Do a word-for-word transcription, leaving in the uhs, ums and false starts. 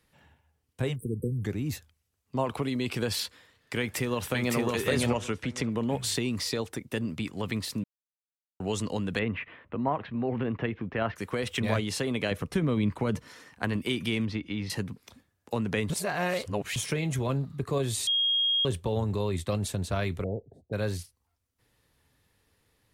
Time for the dungarees. Mark, what do you make of this Greg Taylor thing? Greg Taylor and thing and worth repeating. We're not saying Celtic didn't beat Livingston, wasn't on the bench, but Mark's more than entitled to ask the question, yeah. why you sign a guy for two million quid and in eight games he's had on the bench. It's a, a strange one, because his ball and goal he's done since Ibrox, there is